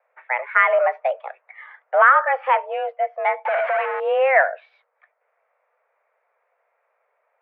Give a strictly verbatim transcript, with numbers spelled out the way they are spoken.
and highly mistaken. Bloggers have used this method for years.